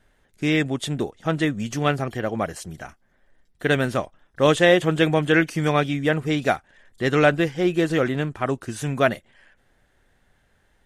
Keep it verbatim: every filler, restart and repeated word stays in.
그의 모친도 현재 위중한 상태라고 말했습니다. 그러면서 러시아의 전쟁 범죄를 규명하기 위한 회의가 네덜란드 헤이그에서 열리는 바로 그 순간에